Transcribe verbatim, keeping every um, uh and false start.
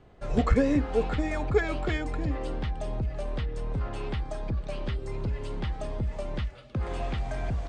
Okay, okay, okay, okay, okay.